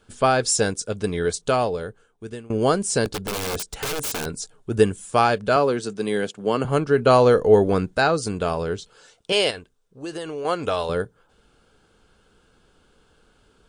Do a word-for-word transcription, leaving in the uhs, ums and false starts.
five cents of the nearest dollar, within one cent of the nearest ten cents, within five dollars of the nearest one hundred dollars or one thousand dollars, and within one dollar